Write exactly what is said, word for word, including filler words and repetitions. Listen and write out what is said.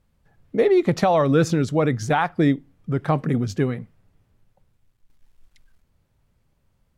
Maybe you could tell our listeners what exactly the company was doing.